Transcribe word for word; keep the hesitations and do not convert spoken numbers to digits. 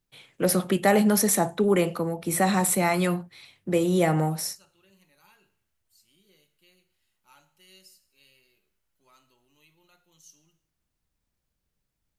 los hospitales no se saturen como quizás hace años No se veíamos. satura en general. Sí, es que antes, eh, cuando uno iba a una consulta,